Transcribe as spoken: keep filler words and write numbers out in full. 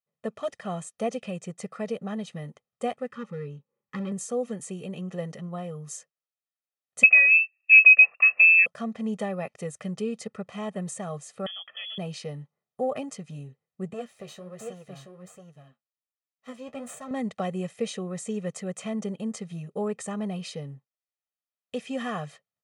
the podcast dedicated to credit management, debt recovery, and insolvency in England and Wales. What company directors can do to prepare themselves for a nation or interview with the official receiver. Have you been summoned by the official receiver to attend an interview or examination? If you have,